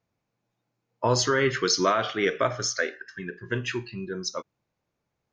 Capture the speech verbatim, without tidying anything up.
Osraige was largely a buffer state between the provincial kingdoms of